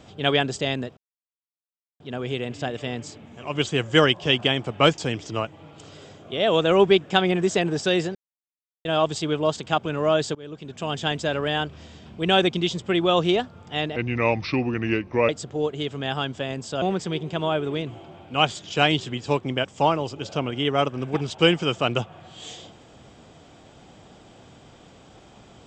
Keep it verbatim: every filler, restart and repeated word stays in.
you know, we understand that, you know, we're here to entertain the fans. And obviously a very key game for both teams tonight. Yeah, well, they're all big coming into this end of the season. You know, obviously we've lost a couple in a row, so we're looking to try and change that around. We know the conditions pretty well here. And, and you know, I'm sure we're going to get great support here from our home fans. So performance and we can come away with a win. Nice change to be talking about finals at this time of the year rather than the wooden spoon for the Thunder.